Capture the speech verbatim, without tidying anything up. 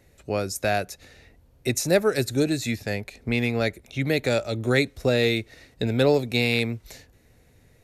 was that it's never as good as you think, meaning like you make a, a great play in the middle of a game,